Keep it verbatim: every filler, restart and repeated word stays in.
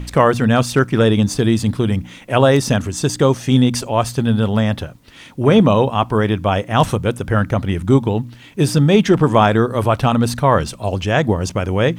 Cars are now circulating in cities including L A, San Francisco, Phoenix, Austin, and Atlanta. Waymo, operated by Alphabet, the parent company of Google, is the major provider of autonomous cars, all Jaguars, by the way,